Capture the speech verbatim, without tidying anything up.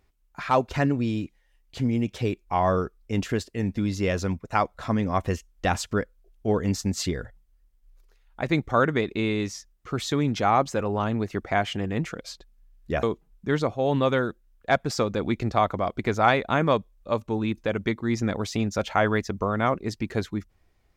how can we communicate our interest and enthusiasm without coming off as desperate or insincere? I think part of it is pursuing jobs that align with your passion and interest. Yeah. So there's a whole nother episode that we can talk about, because I, I'm a, of belief that a big reason that we're seeing such high rates of burnout is because we've